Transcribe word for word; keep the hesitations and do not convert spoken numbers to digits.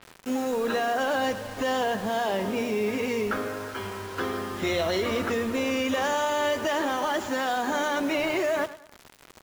مولى التهاني في عيد ميلاده عساها